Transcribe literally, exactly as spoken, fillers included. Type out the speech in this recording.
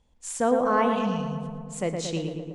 So I have, said she.